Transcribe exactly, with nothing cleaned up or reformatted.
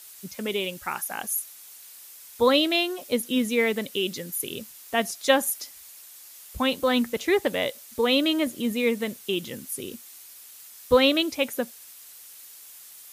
intimidating process. Blaming is easier than agency. That's just point blank the truth of it. Blaming is easier than agency. Blaming takes the